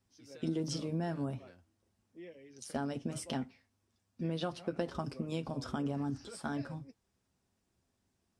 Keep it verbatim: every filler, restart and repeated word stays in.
Il le dit lui-même, ouais. C'est un mec mesquin. Mais genre, tu peux pas être rancunier contre un gamin de cinq ans.